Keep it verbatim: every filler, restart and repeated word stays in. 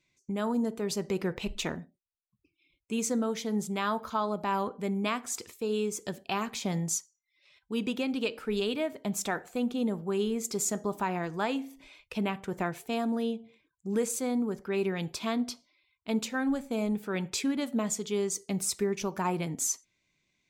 knowing that there's a bigger picture. These emotions now call about the next phase of actions. We begin to get creative and start thinking of ways to simplify our life, connect with our family, listen with greater intent, and turn within for intuitive messages and spiritual guidance.